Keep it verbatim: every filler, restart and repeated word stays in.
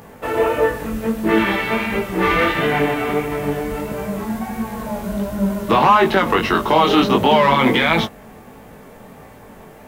The high temperature causes the boron gas